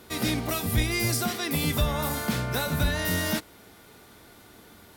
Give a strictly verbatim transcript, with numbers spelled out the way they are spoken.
D'improvviso venivo dal vento.